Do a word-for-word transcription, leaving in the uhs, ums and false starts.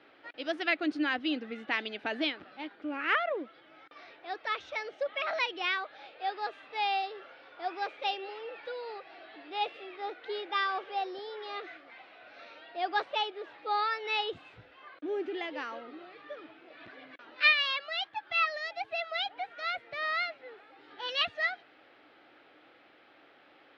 E você vai continuar vindo visitar a mini fazenda? É claro! Eu tô achando super legal, eu gostei, eu gostei muito desses daqui da ovelhinha, eu gostei dos pôneis. Muito legal. Muito. Ah, é muito peludo e muito gostoso. Ele é só...